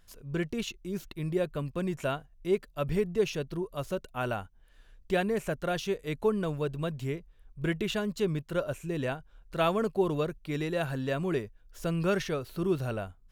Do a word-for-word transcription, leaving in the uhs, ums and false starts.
British east India कंपनीचा एक अभेद्य शत्रू असत आला, त्याने सतराशे एकोणनव्वद मध्ये ब्रिटिशांचे मित्र असलेल्या त्रावणकोरवर केलेल्या हल्ल्यामुळे संघर्ष सुरू झाला.